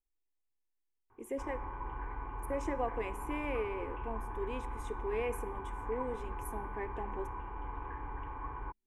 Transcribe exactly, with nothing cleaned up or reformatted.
E você, che... você chegou a conhecer pontos turísticos tipo esse, Monte Fuji, que são um cartão postal?